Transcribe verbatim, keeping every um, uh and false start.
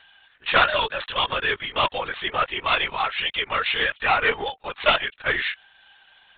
જ્યારે ઓગસ્ટમાં મને વીમા પોલિસીમાંથી મારી વાર્ષિકી મળશે ત્યારે હું ઉત્સાહિત થઈશ.